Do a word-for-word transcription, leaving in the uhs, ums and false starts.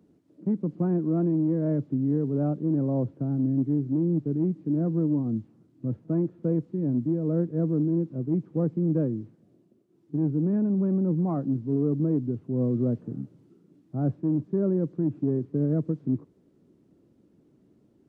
Keep a plant running year after year without any lost time injuries means that each and every one must think safety and be alert every minute of each working day. It is the men and women of Martinsville who have made this world record. I sincerely appreciate their efforts and